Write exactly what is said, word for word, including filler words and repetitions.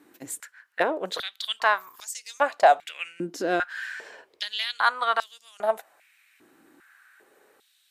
ist. Ja, und schreibt drunter, was ihr gemacht habt. Und äh, dann lernen andere darüber und haben